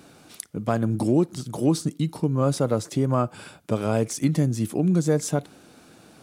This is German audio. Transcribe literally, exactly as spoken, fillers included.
bei einem gro- großen E-Commercer das Thema bereits intensiv umgesetzt hat.